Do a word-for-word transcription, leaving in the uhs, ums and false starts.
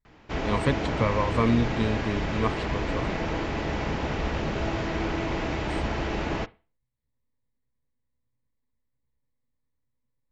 Et en fait, tu peux avoir vingt minutes de, de, de marche, quoi, tu vois.